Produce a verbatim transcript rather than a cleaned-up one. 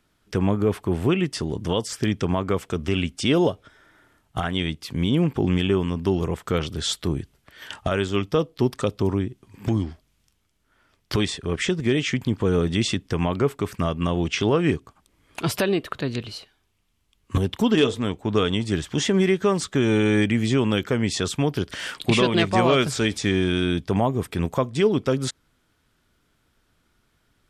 Томагавка вылетела, двадцать три томагавка долетела, а они ведь минимум полмиллиона долларов каждый стоит. А результат тот, который был. То есть, вообще-то говоря, чуть не по десять томагавков на одного человека. Остальные-то куда делись? Ну, откуда я знаю, куда они делись? Пусть американская ревизионная комиссия смотрит, куда у них деваются эти томагавки. Ну, как делают, так